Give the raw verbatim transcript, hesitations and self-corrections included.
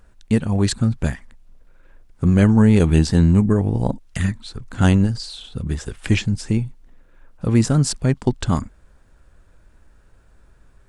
it always comes back. The memory of his innumerable acts of kindness, of his efficiency, of his unspiteful tongue.